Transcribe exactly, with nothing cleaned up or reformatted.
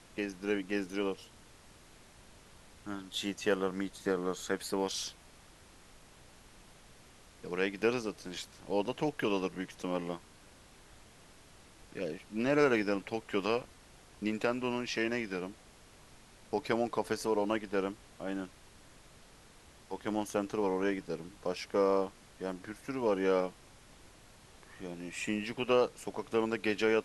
Gezdire, gezdiriyorlar. G T R'lar, M T R'lar hepsi var. Ya oraya gideriz zaten işte. O da Tokyo'dadır büyük ihtimalle. Ya nerelere giderim Tokyo'da? Nintendo'nun şeyine giderim. Pokemon kafesi var, ona giderim. Aynen. Pokemon Center var, oraya giderim. Başka yani bir sürü var ya. Yani Shinjuku'da sokaklarında gece hayatı